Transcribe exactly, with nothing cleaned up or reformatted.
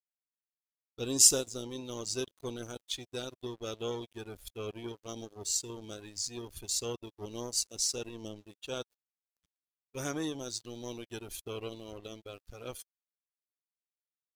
بر این سرزمین نازل کنه هرچی درد و بلا و گرفتاری و غم و غصه و مریضی و فساد و گناس از سر این مملکت و همه مظلومان و گرفتاران عالم برطرف.